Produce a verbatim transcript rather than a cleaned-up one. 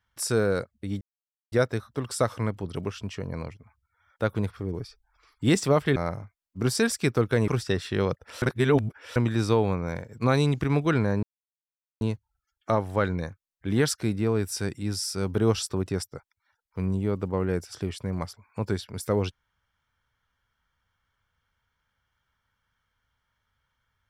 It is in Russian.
едят их только сахарной пудрой, больше ничего не нужно. Так у них повелось. Есть вафли а, брюссельские, только они хрустящие, вот. Карамелизованные. Но они не прямоугольные, они, они овальные. Льежская делается из бриошистого теста. В нее добавляется сливочное масло. Ну, то есть из того же